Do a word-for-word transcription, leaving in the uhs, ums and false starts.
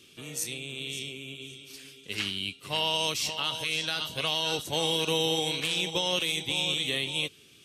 ای کاش اهلت را فرو می بردی